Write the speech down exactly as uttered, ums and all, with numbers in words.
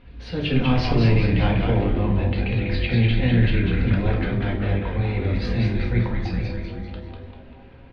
Such an oscillating dipole moment can exchange energy with an electromagnetic wave of same frequency.